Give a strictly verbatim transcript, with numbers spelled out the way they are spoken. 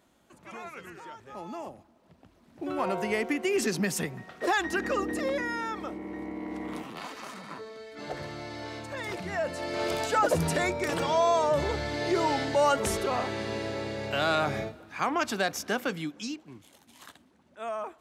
Oh no! One of the A P Ds is missing. Tentacle Tim! Take it! Just take it all, you monster! Uh, how much of that stuff have you eaten? Uh,